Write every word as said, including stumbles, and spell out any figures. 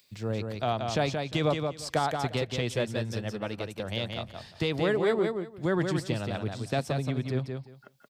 Drake. Drake. Um, um, should I, should I give, up, give up Scott, Scott to get, to get Chase Edmonds, Edmonds and everybody gets their handcuff? Dave, where, where, where, where, where would you stand on that? Would you, is that something you would do?